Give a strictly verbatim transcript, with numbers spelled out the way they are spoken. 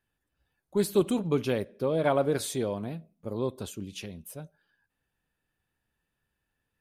Questo turbogetto era la versione, prodotta su licenza,